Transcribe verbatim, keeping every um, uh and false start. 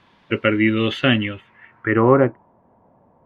He perdido dos años, pero ahora